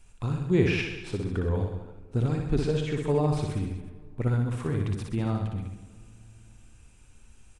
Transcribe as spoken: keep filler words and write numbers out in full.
I wish, said the girl, that I possessed your philosophy, but I am afraid it's beyond me.